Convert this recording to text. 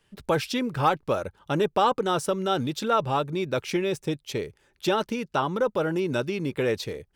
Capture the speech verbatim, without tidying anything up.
પશ્ચિમ ઘાટ પર અને પાપનાસમના નીચલા ભાગની દક્ષિણે સ્થિત છે, જ્યાંથી તામ્રપર્ણી નદી નીકળે છે.